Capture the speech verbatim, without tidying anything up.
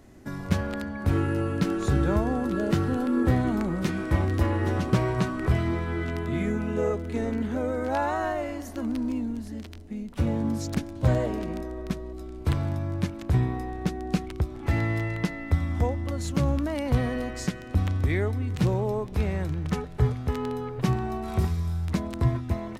So don't let them down. You look in her eyes, the music begins to play. Hopeless romantics, here we go again.